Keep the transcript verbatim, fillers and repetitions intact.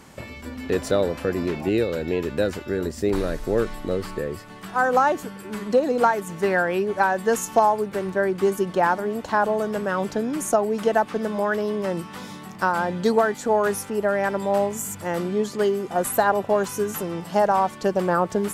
it's all a pretty good deal. I mean, it doesn't really seem like work most days. Our life, daily lives vary. Uh, this fall we've been very busy gathering cattle in the mountains, so we get up in the morning and uh, do our chores, feed our animals, and usually uh, saddle horses and head off to the mountains.